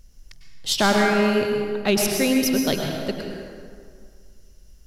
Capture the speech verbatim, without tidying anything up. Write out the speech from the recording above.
strawberry ice creams with like the